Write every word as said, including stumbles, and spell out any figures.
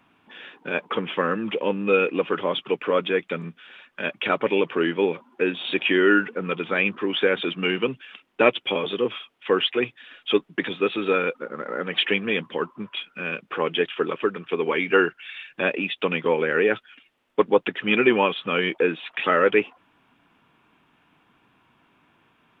uh, confirmed on the Lifford Hospital project, and uh, capital approval is secured and the design process is moving. That's positive, firstly, so because this is a an extremely important uh, project for Lifford and for the wider uh, East Donegal area. But what the community wants now is clarity.